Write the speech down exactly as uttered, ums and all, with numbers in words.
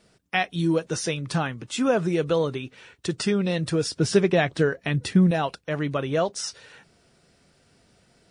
at you at the same time, but you have the ability to tune in to a specific actor and tune out everybody else.